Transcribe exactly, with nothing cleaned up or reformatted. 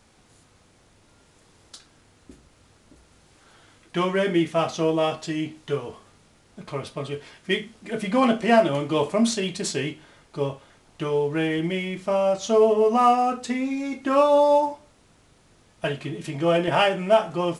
Do, re, mi, fa, sol, la, ti, do. It corresponds with. If you, if you go on a piano and go from C to C, go do, re, mi, fa, sol, la, ti, do. And you can, if you can go any higher than that, go